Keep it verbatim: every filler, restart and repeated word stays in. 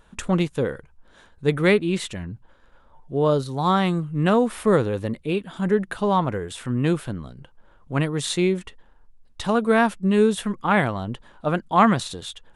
twenty-third, the Great Eastern was lying no further than eight hundred kilometers from Newfoundland when it received telegraphed news from Ireland of an armistice